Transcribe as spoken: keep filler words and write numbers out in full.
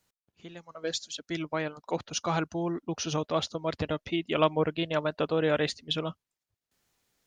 Hiljem on Vestus ja Bill vaielnud kohtus kahel puhul luksusauto Aston Martin Rapide ja Lamborghini Aventadori arestimise üle.